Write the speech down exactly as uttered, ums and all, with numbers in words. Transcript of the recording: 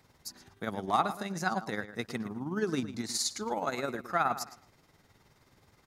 We have a lot of things out there that can really destroy other crops.